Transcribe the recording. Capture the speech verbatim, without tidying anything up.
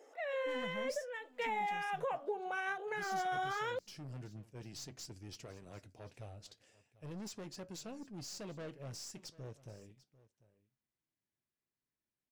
ฉันรักแกขอบคุณมากนะ This is episode two hundred thirty-six of the Australian Hiker Podcast, and in this week's episode we celebrate our sixth birthday.